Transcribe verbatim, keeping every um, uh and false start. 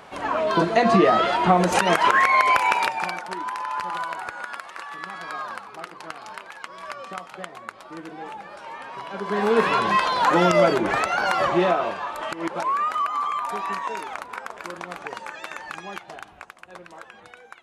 From M T A C, Thomas Sampson. Michael Brown. South Bend, David Morton. From Evergreen Lutheran, Roland Reddy. Yale, Joey Bunny. Christian Faith, Jordan Upton. From White Path, Evan Martin.